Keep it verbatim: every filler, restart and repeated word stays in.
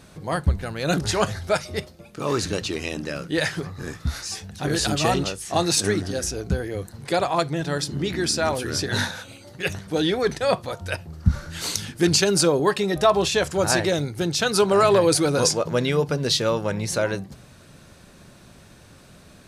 Mark Montgomery, and I'm joined by... You've always got your hand out. Yeah. I'm, I'm on, on the street, yes, uh, there you go. Got to augment our meager salaries right. here. Well, you would know about that. Vincenzo, working a double shift once Hi. again. Vincenzo Morello is with us. When you opened the show, when you started